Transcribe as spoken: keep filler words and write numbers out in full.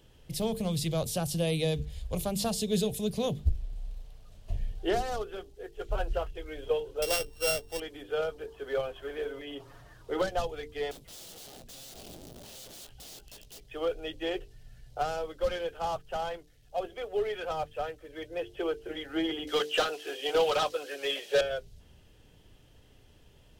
Talking obviously about Saturday, uh, what a fantastic result for the club. Yeah, it was a, it's a fantastic result. The lads uh, fully deserved it, to be honest with you. We we went out with a game to it, and they did. Uh, we got in at half time. I was a bit worried at half time because we'd missed two or three really good chances. You know what happens in these uh,